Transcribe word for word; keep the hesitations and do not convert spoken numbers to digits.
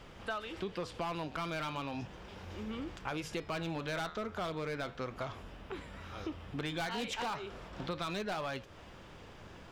Dali? Tuto s pánom kameramanom. Uh-huh. A vy ste pani moderátorka alebo redaktorka? Brigádnička? Aj, aj. To tam nedávajte.